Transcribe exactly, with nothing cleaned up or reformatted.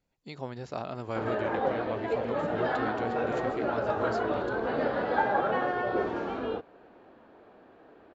Inconveniences are unavoidable during the period, but we can look forward to enjoy smoother traffic once the roads return to normal.